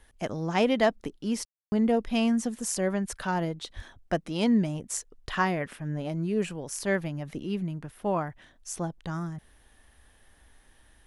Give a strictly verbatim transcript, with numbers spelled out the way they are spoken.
It lighted up the east window panes of the servants' cottage, but the inmates, tired from the unusual serving of the evening before, slept on.